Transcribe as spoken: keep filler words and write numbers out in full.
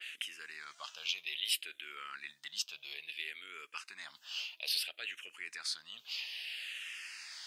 qu'ils allaient partager des listes de, des listes de N V M E partenaires. Ce ne sera pas du propriétaire Sony.